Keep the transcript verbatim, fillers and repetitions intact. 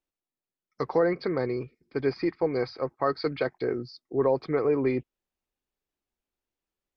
According to many, the deceitfulness of Park's objectives would ultimately lead